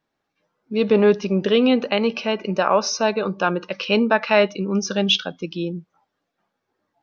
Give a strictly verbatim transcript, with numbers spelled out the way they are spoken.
Wir benötigen dringend Einigkeit in der Aussage und damit Erkennbarkeit in unseren Strategien.